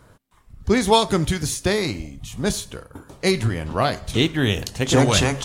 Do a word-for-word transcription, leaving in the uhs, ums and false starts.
Please welcome to the stage, Mister Adrian Wright. Adrian, take check, it away. Check,